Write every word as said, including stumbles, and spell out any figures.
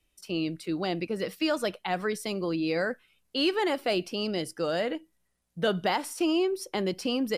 team to win, because it feels like every single year, even if a team is good, the best teams and the teams